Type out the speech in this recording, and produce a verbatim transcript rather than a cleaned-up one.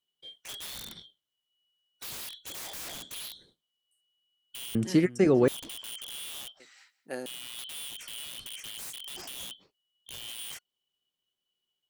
嗯，其实这个我也呃